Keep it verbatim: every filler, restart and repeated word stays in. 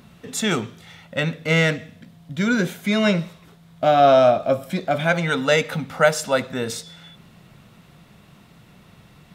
too. And, and due to the feeling uh, of, of having your leg compressed like this,